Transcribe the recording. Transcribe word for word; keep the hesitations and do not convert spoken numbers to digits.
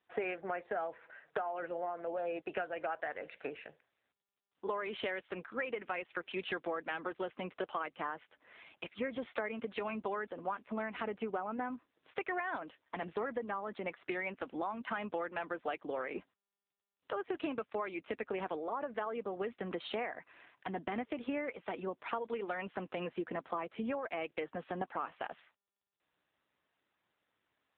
saved myself dollars along the way because I got that education. Lori shares some great advice for future board members listening to the podcast. If you're just starting to join boards and want to learn how to do well in them, stick around and absorb the knowledge and experience of longtime board members like Lori. Those who came before you typically have a lot of valuable wisdom to share, and the benefit here is that you'll probably learn some things you can apply to your ag business in the process.